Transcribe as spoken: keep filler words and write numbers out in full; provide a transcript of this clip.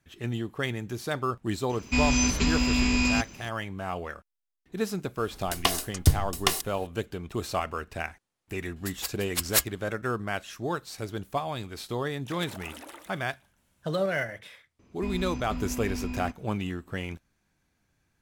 in the Ukraine in December resulted from a spearphishing attack carrying malware. It isn't the first time the Ukraine power grid fell victim to a cyber attack. Data Breach Today executive editor Matt Schwartz has been following this story and joins me. Hi, Matt. Hello, Eric. What do we know about this latest attack on the Ukraine?